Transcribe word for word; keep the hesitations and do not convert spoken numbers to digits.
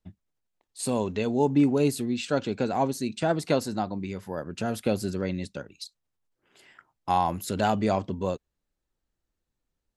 So there will be ways to restructure because obviously Travis Kelce is not going to be here forever. Travis Kelce is already in his thirties. Um, so that'll be off the book.